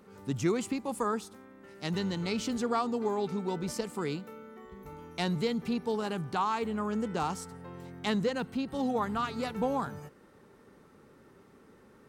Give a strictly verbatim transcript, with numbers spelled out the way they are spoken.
The Jewish people first, and then the nations around the world who will be set free, and then people that have died and are in the dust, and then a people who are not yet born.